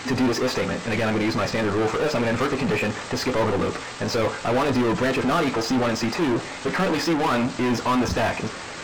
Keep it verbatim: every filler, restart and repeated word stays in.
to do this if statement. And again, I'm going to use my standard rule for ifs. I'm going to invert the condition to skip over the loop. And so I want to do a branch if not equals C one and C two, but currently C one is on the stack.